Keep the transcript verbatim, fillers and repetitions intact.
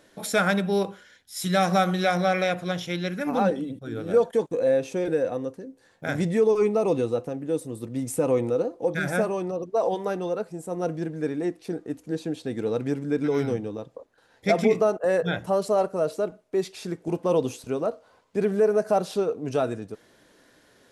Yoksa hani bu silahlar milahlarla yapılan şeyleri de mi bunun Ha, için koyuyorlar? yok yok, Ee, şöyle anlatayım. He. Videolu oyunlar oluyor zaten, biliyorsunuzdur, bilgisayar oyunları. O He bilgisayar he. oyunlarında online olarak insanlar birbirleriyle etki- etkileşim içine giriyorlar. Birbirleriyle oyun Hmm. oynuyorlar. Ya Peki. buradan e, He. tanışan arkadaşlar beş kişilik gruplar oluşturuyorlar. Birbirlerine karşı mücadele ediyor.